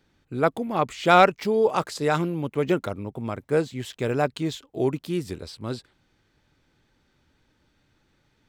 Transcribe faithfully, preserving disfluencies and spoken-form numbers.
لکم آبشار چھُ اکھ سیاحن متوجہ کرنُک مرکز یُس کیرالہ کِس اڈوکی ضلعس منٛز